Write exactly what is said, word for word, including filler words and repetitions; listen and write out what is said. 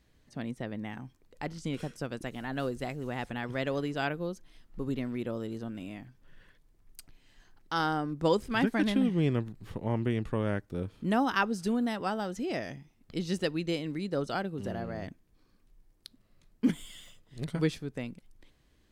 twenty-seven now. I just need to cut this off a second. I know exactly what happened. I read all these articles, but we didn't read all of these on the air. Um, both my Look friend at and you being a, on being proactive. No, I was doing that while I was here. It's just that we didn't read those articles mm. that I read. Okay. Wishful thinking.